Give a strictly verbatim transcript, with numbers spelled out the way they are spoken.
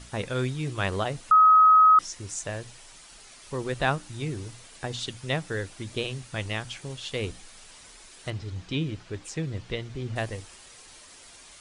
I owe you my life, he said, for without you I should never have regained my natural shape, and indeed would soon have been beheaded.